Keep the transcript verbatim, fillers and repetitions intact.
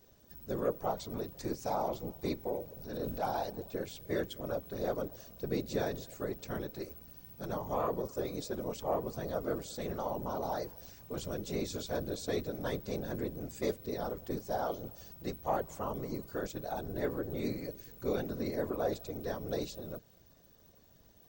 There were approximately two thousand people that had died, that their spirits went up to heaven to be judged for eternity. And a horrible thing, he said, the most horrible thing I've ever seen in all my life was when Jesus had to say to nineteen fifty out of two thousand, depart from me, you cursed, I never knew you. Go into the everlasting damnation.